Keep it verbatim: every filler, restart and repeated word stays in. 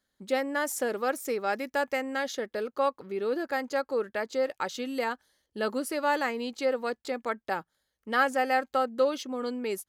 जेन्ना सर्व्हर सेवा दिता तेन्ना शटलकॉक विरोधकांच्या कोर्टाचेर आशिल्ल्या लघुसेवा लायनीचेर वचचें पडटा, ना जाल्यार तो दोश म्हणून मेजता.